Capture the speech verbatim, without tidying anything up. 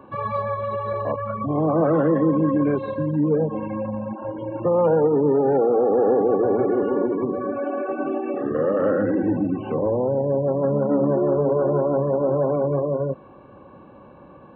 a kindness yet